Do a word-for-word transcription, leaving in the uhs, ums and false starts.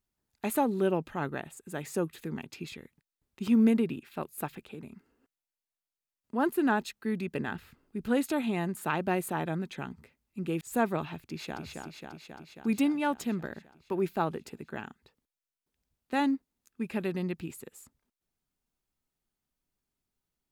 I saw little progress as I soaked through my t-shirt. The humidity felt suffocating. Once the notch grew deep enough, we placed our hands side by side on the trunk and gave several hefty shoves. We didn't yell timber, but we felled it to the ground. Then we cut it into pieces.